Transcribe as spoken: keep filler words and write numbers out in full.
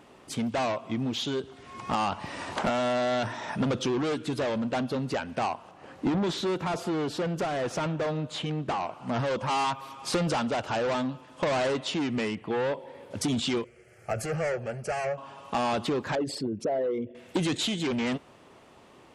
请到于牧师啊，呃，那么主日就在我们当中讲道。于牧师他是生在山东青岛，然后他生长在台湾，后来去美国进修啊，之后门召啊，就开始在一九七九年